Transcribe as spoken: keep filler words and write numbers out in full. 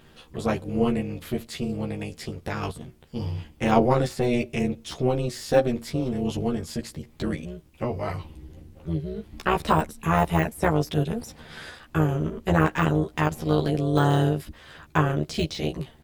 was like one in fifteen, one in eighteen thousand. Mm-hmm. And I want to say in twenty seventeen, it was one in sixty-three. Oh, wow. Mm-hmm. I've taught, I've had several students, um, and I, I absolutely love um, teaching